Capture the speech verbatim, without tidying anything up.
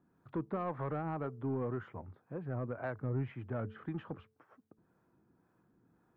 Totaal verraden door Rusland. He, ze hadden eigenlijk een Russisch-Duits vriendschaps